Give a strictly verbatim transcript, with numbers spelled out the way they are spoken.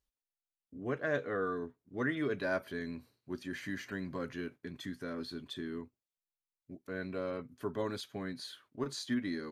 What a or what are you adapting with your shoestring budget in two thousand two? W and, uh, for bonus points, what studio